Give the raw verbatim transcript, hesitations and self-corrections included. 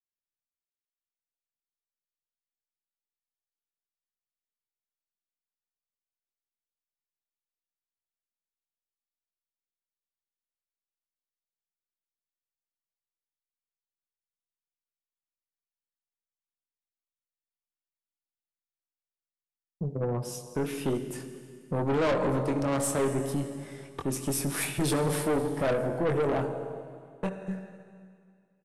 Nossa, perfeito. Ô, Gabriel, eu vou ter que dar uma saída aqui, que eu esqueci o feijão no fogo, cara. Vou correr lá.